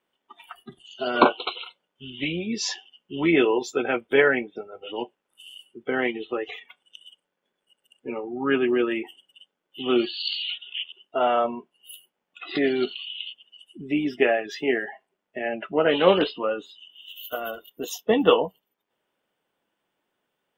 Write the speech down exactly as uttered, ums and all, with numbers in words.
uh, these wheels that have bearings in the middle, the bearing is like, you know, really, really loose, um, to these guys here. And what I noticed was uh, the spindle